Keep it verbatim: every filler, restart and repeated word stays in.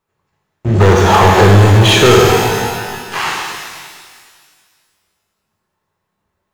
But how can we be sure?